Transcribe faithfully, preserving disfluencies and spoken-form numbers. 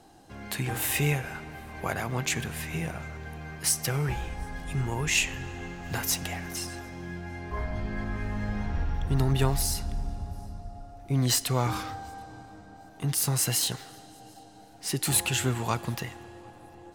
Do you fear what I want you to feel? A story, emotion, nothing else. Une ambiance, une histoire, une sensation. C'est tout ce que je veux vous raconter.